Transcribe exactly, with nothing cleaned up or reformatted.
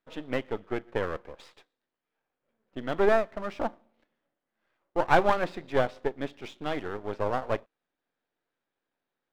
should make a good therapist. Do you remember that commercial? Well, I want to suggest that Mister Snyder was a lot like